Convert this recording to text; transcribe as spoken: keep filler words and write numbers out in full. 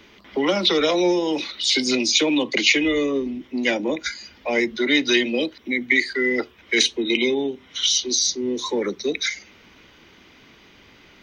Погледнато реално сензационна причина няма, а и дори да има, не бих е споделил с хората.